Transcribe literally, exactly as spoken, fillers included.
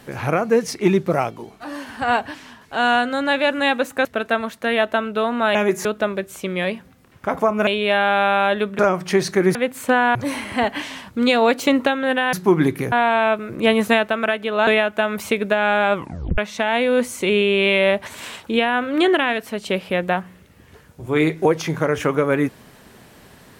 Hradec или Прагу? А, а, ну, наверное, я бы сказала, потому что я там дома, я люблю там быть с семьей. Как вам нравится? Я люблю да, в Чешской Республике. Мне очень там нравится. Республике. Я не знаю, я там родилась, я там всегда прощаюсь, и я... мне нравится Чехия, да. Вы очень хорошо говорите.